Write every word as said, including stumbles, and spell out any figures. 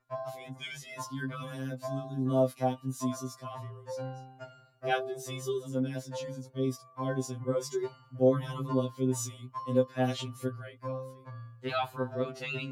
Coffee enthusiast, you're gonna absolutely love Captain Cecil's Coffee Roasters. Captain Cecil's is a Massachusetts-based artisan roastery, born out of a love for the sea and a passion for great coffee. They offer rotating